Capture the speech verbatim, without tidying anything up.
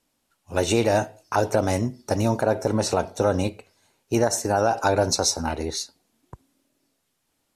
La gira, altrament, tenia un caràcter més electrònic i destinada a grans escenaris.